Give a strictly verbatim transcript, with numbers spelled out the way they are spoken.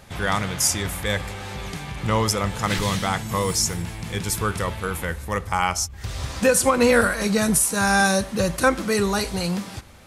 Around him and see if Vic knows that I'm kind of going back post, and it just worked out perfect. What a pass. This one here against uh, the Tampa Bay Lightning.